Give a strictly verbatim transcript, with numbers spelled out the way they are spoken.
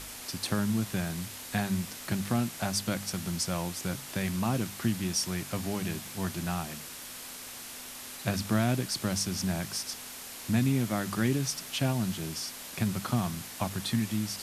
to turn within and confront aspects of themselves that they might have previously avoided or denied. As Brad expresses next, many of our greatest challenges can become opportunities